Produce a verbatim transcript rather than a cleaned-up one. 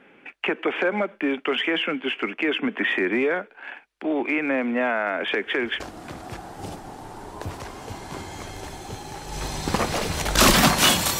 και το θέμα των σχέσεων της Τουρκίας με τη Συρία, που είναι μια σε εξέλιξη.